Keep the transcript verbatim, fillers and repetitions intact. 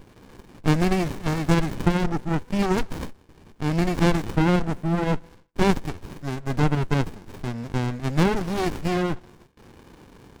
and then he, and he got his plan before Felix, and then he got his plan before Festus, the, the governor Festus. And, and, and notice here,